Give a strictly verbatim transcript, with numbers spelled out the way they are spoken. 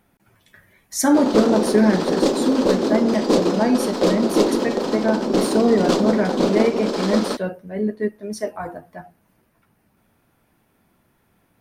Samuti ollakse ühenduses Suurbritannia ja Malaisia finantsekspertidega, kes soovivad Norra kolleege finantstoote väljatöötamisel aidata.